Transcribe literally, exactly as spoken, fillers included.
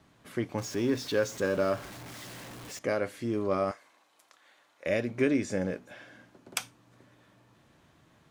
frequency. It's just that uh, it's got a few uh, added goodies in it.